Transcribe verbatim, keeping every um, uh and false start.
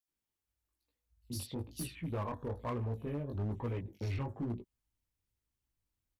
Ils sont issus d'un rapport parlementaire de nos collègues Jean-Claude